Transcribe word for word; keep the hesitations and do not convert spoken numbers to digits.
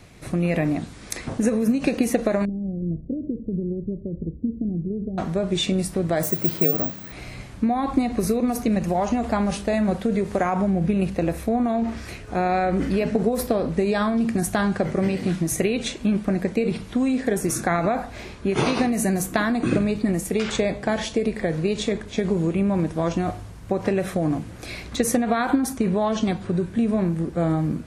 Telefoniranje. Za voznike, ki se pa ravnajo nasproti, se določa pa predpisana globa v višini sto dvajset evrov. Motnje pozornosti med vožnjo, kamor štejemo tudi uporabo mobilnih telefonov, je pogosto dejavnik nastanka prometnih nesreč in po nekaterih tujih raziskavah je tveganje za nastanek prometne nesreče kar štirikrat večje, če govorimo med vožnjo po telefonu. Če se nevarnosti vožnje pod vplivom